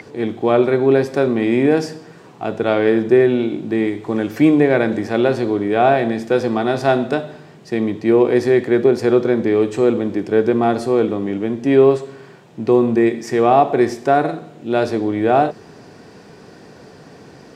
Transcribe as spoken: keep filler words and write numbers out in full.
el cual regula estas medidas a través del, de, con el fin de garantizar la seguridad en esta Semana Santa. Se emitió ese decreto del cero treinta y ocho del veintitrés de marzo del dos mil veintidós, donde se va a prestar la seguridad